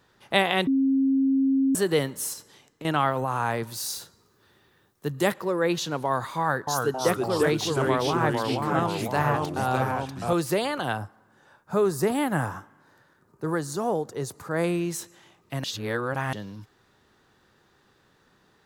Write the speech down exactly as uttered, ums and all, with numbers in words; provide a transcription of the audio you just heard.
And residence in our lives, the declaration of our hearts, the declaration of our lives becomes that of Hosanna, Hosanna. The result is praise and sharing.